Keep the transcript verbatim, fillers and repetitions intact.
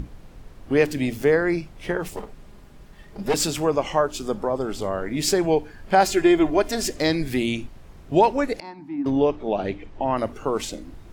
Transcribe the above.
We have to be very careful. This is where the hearts of the brothers are. You say, well, Pastor David, what does envy, what would envy look like on a person?